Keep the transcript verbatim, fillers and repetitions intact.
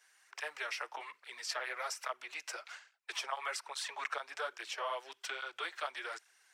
septembrie, așa cum inițial era stabilită. De ce n-au mers cu un singur candidat? De ce au avut doi candidați?